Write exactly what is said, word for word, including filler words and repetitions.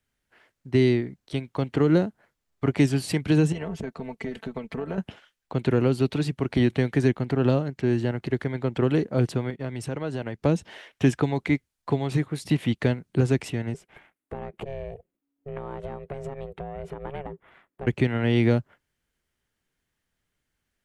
de quien controla, porque eso siempre es así, ¿no? O sea, como que el que controla, controla a los otros y porque yo tengo que ser controlado, entonces ya no quiero que me controle, alzo mi- a mis armas, ya no hay paz. Entonces, como que, ¿cómo se justifican las acciones para que no haya un pensamiento de esa manera? Para que uno no diga,